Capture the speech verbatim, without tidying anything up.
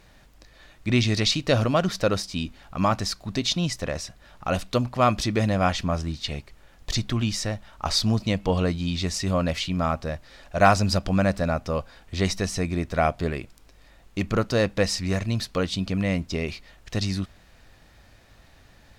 Když řešíte hromadu starostí a máte skutečný stres, ale v tom k vám přiběhne váš mazlíček, přitulí se a smutně pohledí, že si ho nevšímáte, rázem zapomenete na to, že jste se kdy trápili. I proto je pes věrným společníkem nejen těch, kteří zůstávají